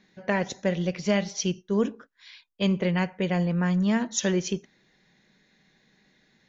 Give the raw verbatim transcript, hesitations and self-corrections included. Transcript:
Derrotats per l'exèrcit turc entrenat per Alemanya sol·licitaren